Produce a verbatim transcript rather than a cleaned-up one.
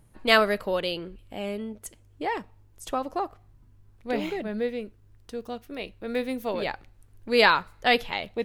Now we're recording and yeah, it's twelve o'clock. We're, we're moving, two o'clock for me. We're moving forward. Yeah, we are. Okay. We're